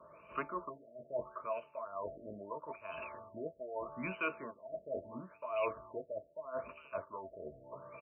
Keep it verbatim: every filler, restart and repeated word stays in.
frequently access cross files in the local cache. Therefore, users can access these files just as fast as local.